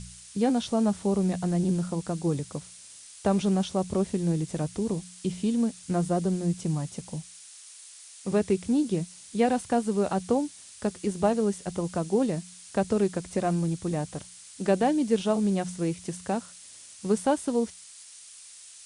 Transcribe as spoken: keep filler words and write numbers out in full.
Я нашла на форуме анонимных алкоголиков. Там же нашла профильную литературу и фильмы на заданную тематику. В этой книге я рассказываю о том, как избавилась от алкоголя, который, как тиран-манипулятор, годами держал меня в своих тисках, высасывал